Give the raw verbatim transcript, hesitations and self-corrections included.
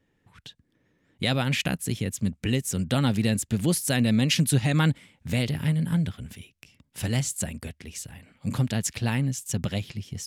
Ja, aber anstatt sich jetzt mit Blitz und Donner wieder ins Bewusstsein der Menschen zu hämmern, wählt er einen anderen Weg, verlässt sein Göttlichsein und kommt als kleines, zerbrechliches